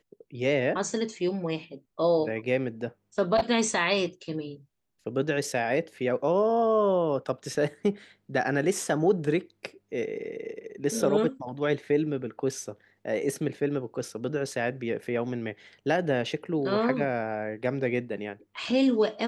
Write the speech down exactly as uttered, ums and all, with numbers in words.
ياه. حصلت في يوم واحد، ده اه. جامد ده. في بضع ساعات كمان. في بضع ساعات في يوم، اه طب تسألني ده انا لسه مدرك، آه، لسه رابط مم. موضوع الفيلم بالقصة. آه، اسم الفيلم بالقصة بضع ساعات بي- في يوم ما. لا ده شكله حاجة اه، جامدة جدا يعني. حلوة